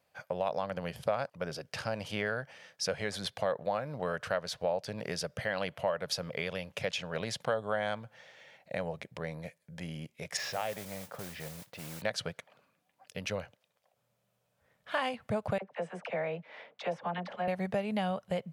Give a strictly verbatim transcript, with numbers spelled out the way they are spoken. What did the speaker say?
a lot longer than we thought, but there's a ton here. So here's this part one, where Travis Walton is apparently part of some alien catch and release program, and we'll bring the exciting inclusion to you next week. Enjoy. Hi, real quick, this is Carrie. Just wanted to let everybody know that